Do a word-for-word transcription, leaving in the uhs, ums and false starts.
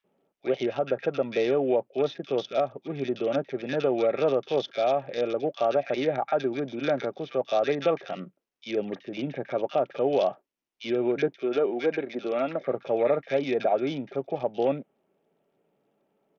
wixii hadda ka dambeeya waa kuwa si toos ah u heli doona tabinada weerarada tooska ah ee lagu qaado xeryaha cadowga duulaanka ku soo qaaday dalkan iyo murtadiinta kabaqaadka u ah iyagoo dhagtooda uga dhargi doona nuxurka wararka iyo dhacdooyinka ku habboon